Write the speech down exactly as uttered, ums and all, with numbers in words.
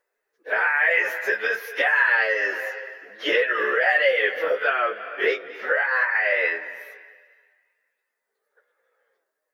Eyes to the skies. Get ready for the big prize.